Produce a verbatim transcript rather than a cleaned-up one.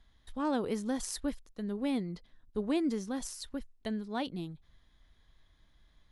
Swallow is less swift than the wind. The wind is less swift than the lightning.